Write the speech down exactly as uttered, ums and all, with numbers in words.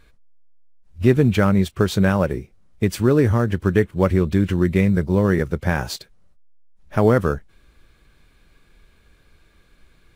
Given Johnny's personality, it's really hard to predict what he'll do to regain the glory of the past. However,